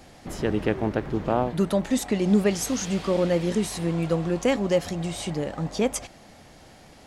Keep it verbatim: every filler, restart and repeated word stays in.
S'il y a des cas contacts ou pas. D'autant plus que les nouvelles souches du coronavirus venues d'Angleterre ou d'Afrique du Sud inquiètent.